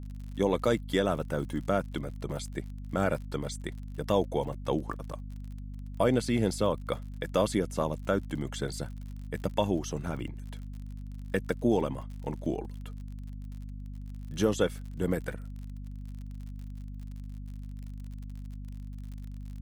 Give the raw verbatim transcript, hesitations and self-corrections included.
jolla kaikki elävä täytyy päättymättömästi, määrättömästi ja taukoamatta uhrata. Aina siihen saakka, että asiat saavat täyttymyksensä, että pahuus on hävinnyt, että kuolema on kuollut. Joseph de Maistre.